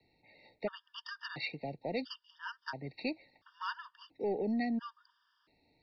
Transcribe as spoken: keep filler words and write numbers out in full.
তবে এটা তারা স্বীকার করে, তাদেরকে মানবিক ও অন্যান্য